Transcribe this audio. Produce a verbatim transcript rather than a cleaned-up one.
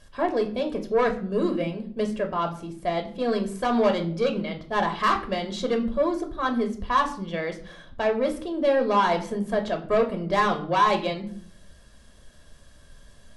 "Hardly think it's worth moving," Mister Bobbsey said, feeling somewhat indignant that a hackman should impose upon his passengers by risking their lives in such a broken-down wagon.